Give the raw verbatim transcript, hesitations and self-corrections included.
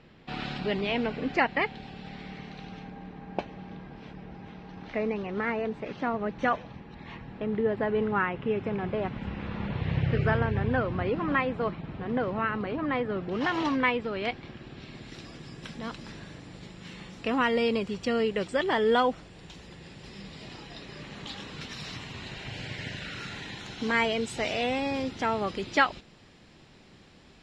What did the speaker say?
Vườn nhà em nó cũng chật đấy. Cây này ngày mai em sẽ cho vào chậu, em đưa ra bên ngoài kia cho nó đẹp. Thực ra là nó nở mấy hôm nay rồi, nó nở hoa mấy hôm nay rồi, bốn năm hôm nay rồi ấy. Đó. Cái hoa lê này thì chơi được rất là lâu. Mai em sẽ cho vào cái chậu.